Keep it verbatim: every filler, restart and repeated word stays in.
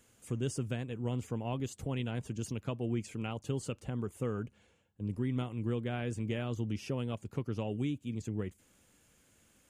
for this event. It runs from August twenty-ninth, so just in a couple weeks from now, till September third. And the Green Mountain Grill guys and gals will be showing off the cookers all week, eating some great